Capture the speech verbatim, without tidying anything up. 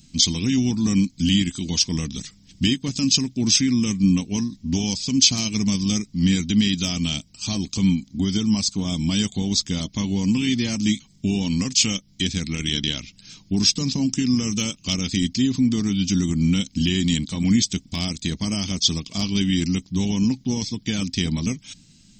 ısılığı yoğurulan liriki goşgulardır. Beyik vatançılık uruşu yıllarında ol dostum çağırmadılar merdi meydana, halkım, Gözel Moskva, Mayakovska, pagonluk idearli oğanlarça eterler ediyar. Uruştan sonki yıllarda Qarateytliyev'in dörüdücülüğünü Lenin, Kommunistik Partiya, Parahatçılık, Ağlı Birlik, Doğanlık, Dostluk gel temalar